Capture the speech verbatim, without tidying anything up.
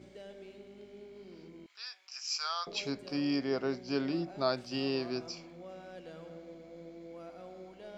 пятьдесят четыре разделить на девять.